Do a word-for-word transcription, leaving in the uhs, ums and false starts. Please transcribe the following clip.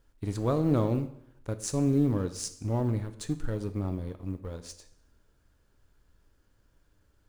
It is well known that some lemurs normally have two pairs of mammae on the breast.